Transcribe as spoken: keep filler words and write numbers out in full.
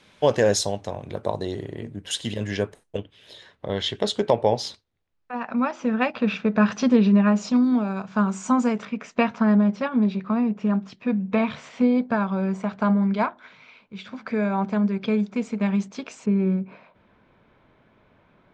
intéressante hein, de la part des, de tout ce qui vient du Japon. Euh, je sais pas ce que t'en penses. Bah, moi, c'est vrai que je fais partie des générations, euh, enfin, sans être experte en la matière, mais j'ai quand même été un petit peu bercée par euh, certains mangas. Et je trouve que en termes de qualité scénaristique, c'est